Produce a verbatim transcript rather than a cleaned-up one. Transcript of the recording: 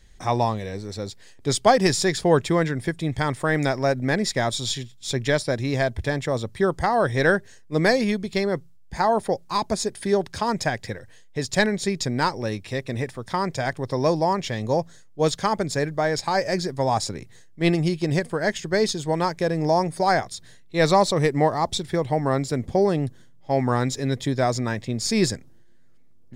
how long it is. It says, despite his six foot four, two hundred fifteen pound frame that led many scouts to su suggest that he had potential as a pure power hitter, LeMahieu became a powerful opposite field contact hitter. His tendency to not leg kick and hit for contact with a low launch angle was compensated by his high exit velocity, meaning he can hit for extra bases while not getting long flyouts. He has also hit more opposite field home runs than pulling home runs in the two thousand nineteen season.